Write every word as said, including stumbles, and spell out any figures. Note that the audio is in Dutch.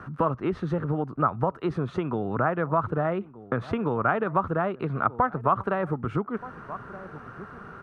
wat het is. Ze zeggen bijvoorbeeld, nou, wat is een single rider wachtrij? Een single rider wachtrij is een aparte wachtrij voor bezoekers